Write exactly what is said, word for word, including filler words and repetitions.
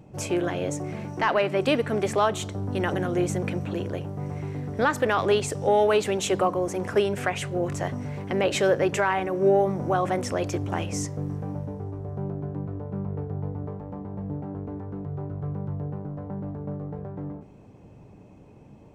two layers. That way, if they do become dislodged, you're not going to lose them completely. And last but not least, always rinse your goggles in clean, fresh water and make sure that they dry in a warm, well-ventilated place.